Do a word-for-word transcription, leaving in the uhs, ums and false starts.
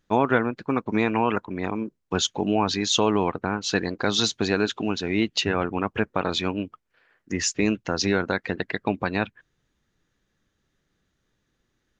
No, realmente con la comida no, la comida pues como así solo, ¿verdad? Serían casos especiales como el ceviche o alguna preparación distinta, así, ¿verdad? Que haya que acompañar.